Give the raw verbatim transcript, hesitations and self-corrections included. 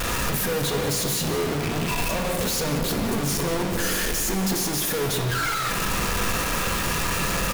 The filter associated with all the symptoms is called synthesis filter.